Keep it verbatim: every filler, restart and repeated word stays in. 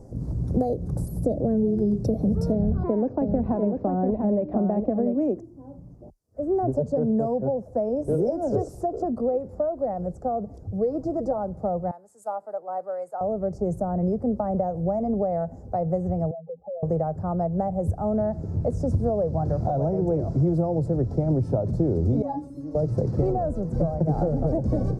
likes it when we read to him too. They look like they're having fun, and they come back every week. Isn't that such a noble face? It it's is. just such a great program. It's called Read to the Dog program. This is offered at libraries all over Tucson, and you can find out when and where by visiting a language heraldry dot com. I've met his owner. It's just really wonderful. I like the way he was in almost every camera shot, too. He, yes. he likes that camera. He knows what's going on.